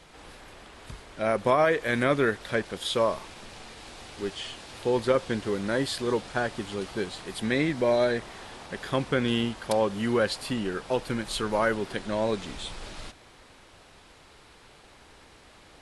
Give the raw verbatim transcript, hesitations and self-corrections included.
uh, buy another type of saw, which folds up into a nice little package like this. It's made by a company called U S T, or Ultimate Survival Technologies.